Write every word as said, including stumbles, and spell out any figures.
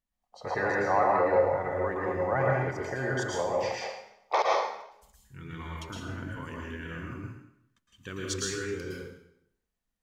So here's the audio at a rate on the right with the carrier squelch. And then I'll turn that volume down to demonstrate that